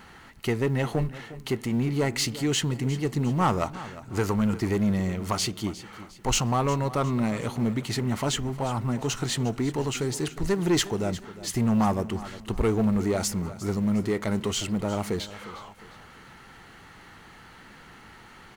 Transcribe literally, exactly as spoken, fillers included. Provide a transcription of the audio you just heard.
και δεν έχουν και την ίδια εξοικείωση με την ίδια την ομάδα, δεδομένου ότι δεν είναι βασική. Πόσο μάλλον όταν έχουμε μπει και σε μια φάση που ο Παναθηναϊκός χρησιμοποιεί ποδοσφαιριστές που δεν βρίσκονταν στην ομάδα του το προηγούμενο διάστημα, δεδομένου ότι έκανε τόσες μεταγραφές.